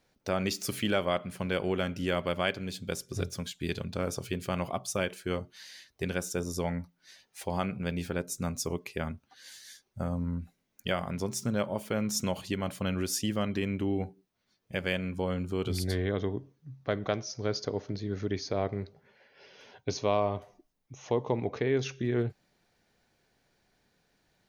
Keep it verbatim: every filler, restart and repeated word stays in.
da nicht zu viel erwarten von der O-Line, die ja bei weitem nicht in Bestbesetzung spielt. Und da ist auf jeden Fall noch Upside für den Rest der Saison vorhanden, wenn die Verletzten dann zurückkehren. Ähm, ja, ansonsten in der Offense noch jemand von den Receivern, den du erwähnen wollen würdest? Nee, also beim ganzen Rest der Offensive würde ich sagen, es war ein vollkommen okayes Spiel.